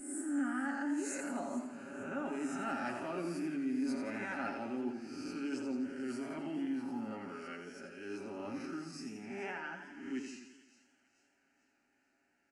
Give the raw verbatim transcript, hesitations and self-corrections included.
It's not a musical. No, it's not. I thought it was going to be a musical. Yeah. Although, so there's, the, there's a couple musical numbers, I would say. There's the lunchroom scene. Yeah. Which